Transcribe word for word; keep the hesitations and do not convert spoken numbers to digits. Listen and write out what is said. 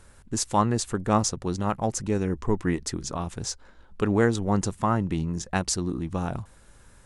This fondness for gossip was not altogether appropriate to his office, but where is one to find beings absolutely vile?